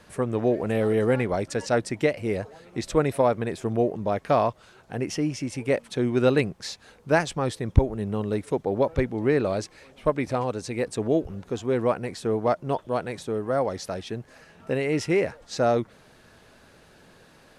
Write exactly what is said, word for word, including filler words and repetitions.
from the Walton area anyway, so, so to get here is twenty-five minutes from Walton by car, and it's easy to get to with the links. That's most important in non-league football. What people realise, it's probably harder to get to Walton because we're right next to a, not right next to a railway station than it is here. So